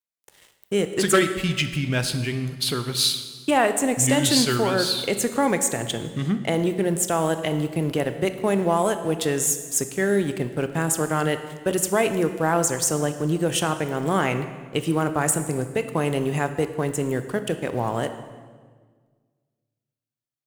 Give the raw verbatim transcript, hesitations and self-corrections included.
It, it's, it's a great a, P G P messaging service. Yeah, it's an extension for, it's a Chrome extension. Mm-hmm. And you can install it and you can get a Bitcoin wallet, which is secure. You can put a password on it, but it's right in your browser. So like when you go shopping online, if you want to buy something with Bitcoin and you have Bitcoins in your CryptoKit wallet,